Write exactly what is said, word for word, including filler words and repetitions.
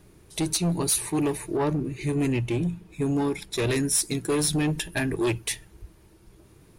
Teaching was full of warm humanity, humour, challenge, encouragement and wit.